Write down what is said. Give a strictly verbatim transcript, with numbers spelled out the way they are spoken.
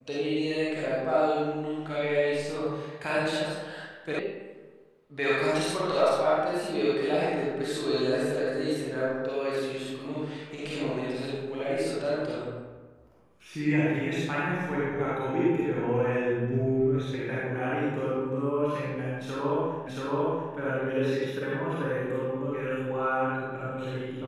tenía ni idea de que era pádel, nunca había visto canchas, pero veo canchas por todas partes y veo que la gente pues sube las historias de Instagram, todo eso, y yo soy como, ¿en qué momento se popularizó tanto? Sí, aquí en España fue época COVID, que pegó el boom espectacular y todo el mundo se enganchó, pero a niveles extremos de todo el mundo querer jugar, comprándose equipos